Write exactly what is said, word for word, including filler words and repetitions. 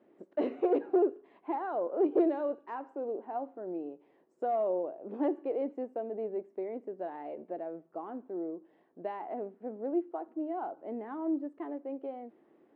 it was hell, you know, it was absolute hell for me. So let's get into some of these experiences that I that I've gone through that have, have really fucked me up. And now I'm just kind of thinking,